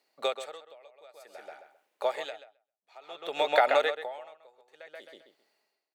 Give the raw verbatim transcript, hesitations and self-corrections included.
ଗଛରୁ ତଳକୁ ଆସିଲା, କହିଲା, ଭାଲୁ ତୁମ କାନରେ କଣ କହୁଥିଲା କି?